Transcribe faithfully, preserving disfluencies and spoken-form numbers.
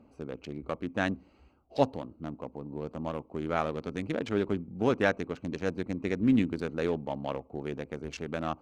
szövetségi kapitány. Haton nem kapott gólt a marokkói válogatott. Én kíváncsi vagyok, hogy volt játékosként és edzőként téged mi nyűgözött le jobban Marokkó védekezésében, a